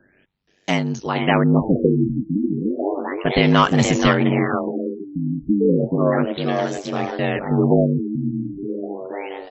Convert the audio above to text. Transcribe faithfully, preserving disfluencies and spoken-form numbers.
and like that would but they're not necessary now. You know, it's like that.